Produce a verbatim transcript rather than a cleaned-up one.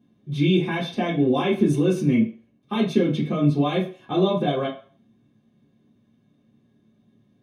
Gee, hashtag wife is listening. Hi, Cho Chacung's wife. I love that, right?